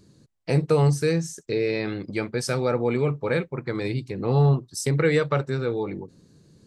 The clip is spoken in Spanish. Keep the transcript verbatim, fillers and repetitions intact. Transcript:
Entonces, em, yo empecé a jugar voleibol por él porque me dije que no, siempre veía partidos de voleibol.